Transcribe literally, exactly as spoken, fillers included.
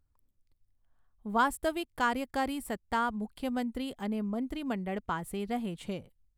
વાસ્તવિક કાર્યકારી સત્તા મુખ્યમંત્રી અને મંત્રીમંડળ પાસે રહે છે.